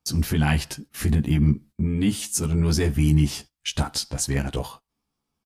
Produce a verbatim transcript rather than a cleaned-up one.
und vielleicht findet eben nichts oder nur sehr wenig statt. Das wäre doch